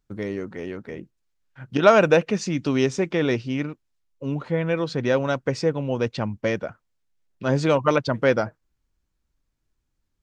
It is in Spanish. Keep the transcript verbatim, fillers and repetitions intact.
Ok, ok, ok. Yo la verdad es que si tuviese que elegir un género sería una especie como de champeta. No sé si conozcas la champeta.